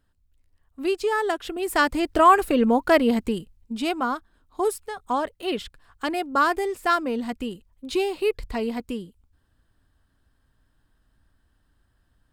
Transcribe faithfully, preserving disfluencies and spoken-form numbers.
વિજયાલક્ષ્મી સાથે ત્રણ ફિલ્મો કરી હતી, જેમાં 'હુસ્ન ઔર ઇશ્ક' અને 'બાદલ' સામેલ હતી, જે હિટ થઈ હતી.